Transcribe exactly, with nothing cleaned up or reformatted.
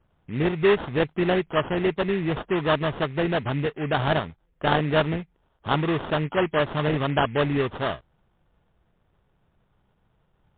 निर्दोष व्यक्तिलाई कसैले पनि यस्तो गर्न सक्दैन भन्ने उदाहरण कायम गर्ने हाम्रो संकल्प सबैभन्दा बलियो छ।